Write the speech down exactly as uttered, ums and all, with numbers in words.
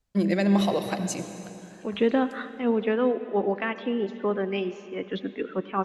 你那边那么好的环境。我觉得，哎，我觉得我我刚才听你说的那一些，就是比如说跳